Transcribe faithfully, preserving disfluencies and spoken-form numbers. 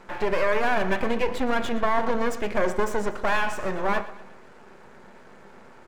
area. I'm not going to get too much involved in this because this is a class in what